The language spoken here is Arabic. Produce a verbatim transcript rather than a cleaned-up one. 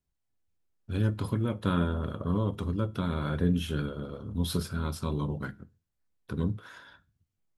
هي بتاخد لها بتاع اه بتاخد لها بتاع رينج آه، نص ساعة، ساعة إلا ربع كده. تمام.